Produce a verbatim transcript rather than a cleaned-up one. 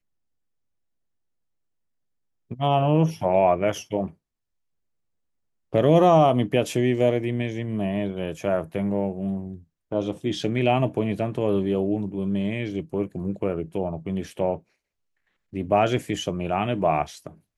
No, non lo so, adesso per ora mi piace vivere di mese in mese, cioè tengo un- casa fissa a Milano, poi ogni tanto vado via uno o due mesi, poi comunque ritorno, quindi sto di base fisso a Milano e basta.